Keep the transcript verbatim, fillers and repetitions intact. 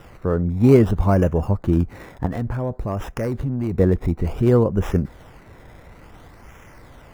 from years of high-level hockey, and Empower Plus gave him the ability to heal the symptoms.